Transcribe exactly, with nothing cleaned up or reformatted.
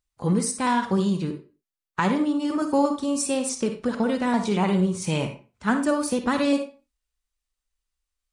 コムスターホイール。アルミニウム合金製ステップホルダージュラルミン製、単造セパレー